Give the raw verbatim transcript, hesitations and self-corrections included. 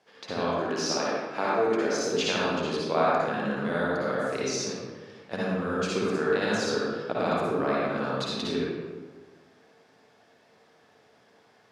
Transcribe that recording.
to help her decide how to address the challenges Black men in America are facing and emerge with her answer about the right amount to do.